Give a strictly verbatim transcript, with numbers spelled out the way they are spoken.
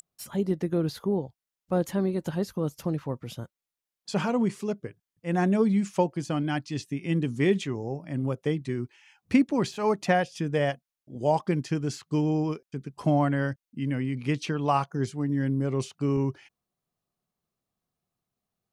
excited to go to school. By the time you get to high school, that's twenty-four percent. So how do we flip it? And I know you focus on not just the individual and what they do. People are so attached to that walking to the school at the corner. You know, you get your lockers when you're in middle school.